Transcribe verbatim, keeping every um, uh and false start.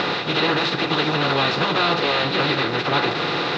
You can introduce the people that you wouldn't otherwise know about, and, you know, you get really productive.